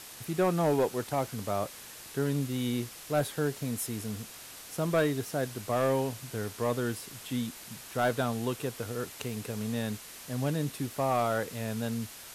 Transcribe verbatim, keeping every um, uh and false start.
If you don't know what we're talking about, during the last hurricane season, somebody decided to borrow their brother's Jeep, drive down, look at the hurricane coming in, and went in too far, and then